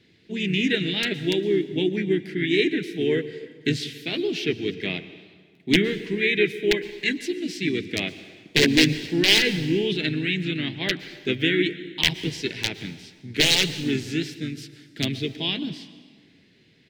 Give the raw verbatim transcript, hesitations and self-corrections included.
we need in life, what we what we were created for, is fellowship with God. We were created for intimacy with God. But when pride rules and reigns in our heart, the very opposite happens. God's resistance comes upon us.